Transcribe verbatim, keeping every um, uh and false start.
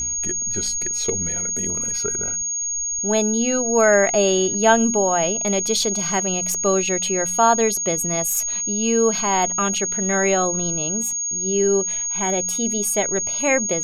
get, just get so mad at me when I say that. When you were a young boy, in addition to having exposure to your father's business, you had entrepreneurial leanings. You had a T V set repair business.